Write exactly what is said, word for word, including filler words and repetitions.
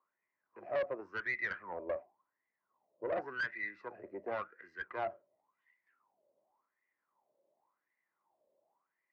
للحافظ الزبيدي رحمه الله. ولا زلنا في شرح كتاب الزكاة،